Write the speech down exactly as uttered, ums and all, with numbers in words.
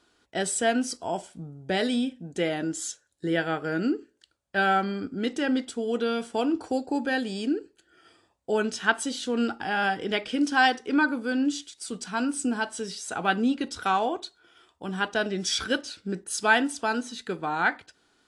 Essence of Belly Dance Lehrerin ähm, mit der Methode von Coco Berlin und hat sich schon äh, in der Kindheit immer gewünscht zu tanzen, hat sich es aber nie getraut und hat dann den Schritt mit zweiundzwanzig gewagt